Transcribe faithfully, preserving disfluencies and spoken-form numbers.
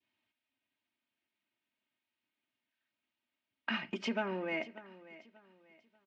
あ、一番上。